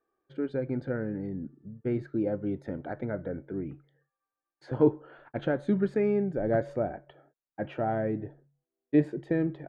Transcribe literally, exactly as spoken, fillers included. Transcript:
or second turn in basically every attempt. I think I've done three. So I tried Super Saiyans, I got slapped. I tried this attempt,